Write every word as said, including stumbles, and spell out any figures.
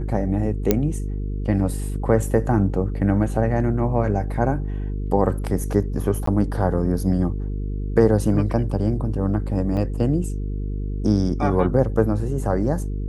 academia de tenis que nos cueste tanto, que no me salga en un ojo de la cara, porque es que eso está muy caro, Dios mío. Pero sí me Ok. encantaría encontrar una academia de tenis y, y Ajá. volver. Pues no sé si sabías